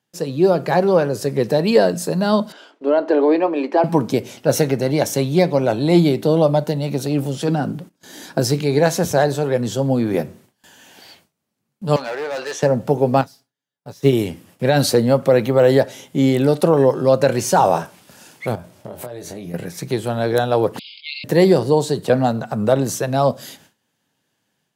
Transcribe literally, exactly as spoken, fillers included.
Siguió a cargo de la Secretaría del Senado durante el gobierno militar porque la Secretaría seguía con las leyes y todo lo demás tenía que seguir funcionando. Así que gracias a él se organizó muy bien. Don Gabriel Valdés era un poco más así, gran señor por aquí y para allá, y el otro lo, lo aterrizaba, Rafael Izaguirre, así que hizo una gran labor. Entre ellos dos se echaron a andar el Senado.